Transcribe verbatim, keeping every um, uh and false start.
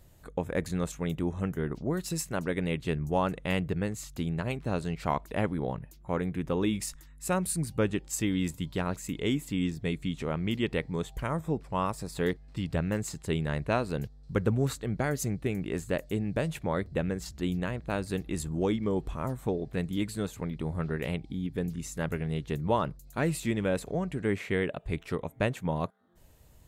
of Exynos twenty-two hundred versus Snapdragon eight Gen one and Dimensity nine thousand shocked everyone. According to the leaks, Samsung's budget series, the Galaxy A series, may feature a MediaTek most powerful processor, the Dimensity nine thousand. But the most embarrassing thing is that in benchmark, Dimensity nine thousand is way more powerful than the Exynos twenty-two hundred and even the Snapdragon eight Gen one. Ice Universe on Twitter shared a picture of benchmark